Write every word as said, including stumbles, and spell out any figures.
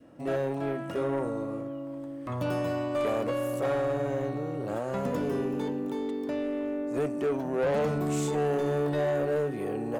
Now your door, gotta find a light, the direction out of your night.